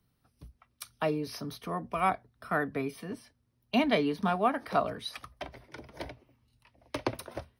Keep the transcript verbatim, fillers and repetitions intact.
I used some store-bought card bases, and I used my watercolors.